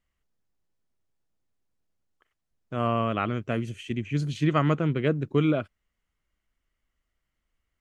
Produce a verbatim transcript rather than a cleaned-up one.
اه، العالمي بتاع يوسف الشريف. يوسف الشريف عامة بجد كل